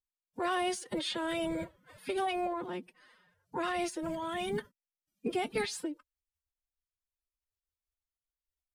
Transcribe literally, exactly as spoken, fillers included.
rise and shine, feeling more like rise and wine. Get your sleep.